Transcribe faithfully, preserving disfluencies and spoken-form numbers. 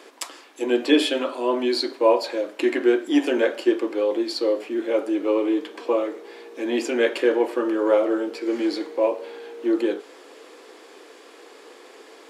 In addition, all Music Vaults have gigabit Ethernet capability, so if you have the ability to plug an Ethernet cable from your router into the Music Vault, you'll get